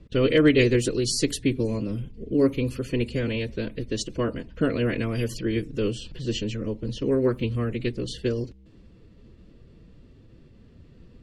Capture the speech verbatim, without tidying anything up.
So every day there's at least six people on the working for Finney County at the at this department. Currently, right now, I have three of those positions are open, so we're working hard to get those filled.